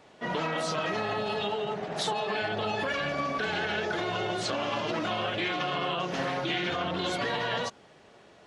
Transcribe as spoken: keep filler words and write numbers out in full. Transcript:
Tu salud sobre tu frente cruza un águila y a tus pies